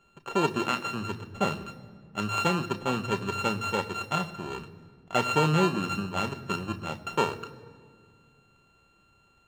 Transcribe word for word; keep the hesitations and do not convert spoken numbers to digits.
cause the actions of the point, and sends the point over the point surface afterwards, I saw no reason why the thing would not fall.